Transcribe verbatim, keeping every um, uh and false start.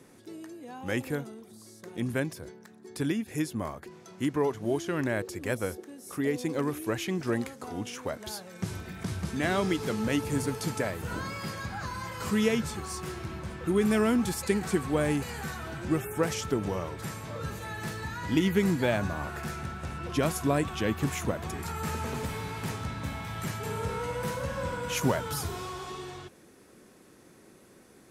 Maker, inventor. To leave his mark, he brought water and air together, creating a refreshing drink called Schweppes. Now meet the makers of today. Creators, who in their own distinctive way, refresh the world, leaving their mark, just like Jacob Schweppe did. Schweppes.